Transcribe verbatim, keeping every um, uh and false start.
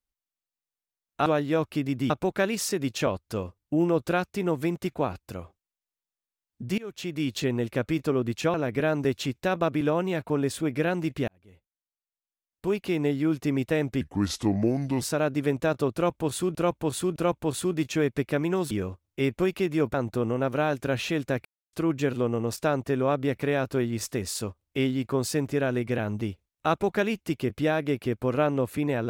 agli occhi di Dio. Apocalisse diciotto, uno ventiquattro. Dio ci dice nel capitolo diciotto la grande città Babilonia con le sue grandi piaghe. Poiché negli ultimi tempi questo mondo sarà diventato troppo sud, troppo sud, troppo sudicio e peccaminoso, e poiché Dio tanto non avrà altra scelta che distruggerlo nonostante lo abbia creato egli stesso, egli consentirà le grandi, apocalittiche piaghe che porranno fine alla